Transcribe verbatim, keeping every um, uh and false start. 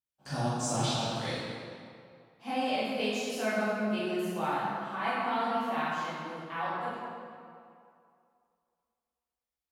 com slash upgrade. Hey, it's Paige DeSorbo from Giggly Squad. High quality fashion without the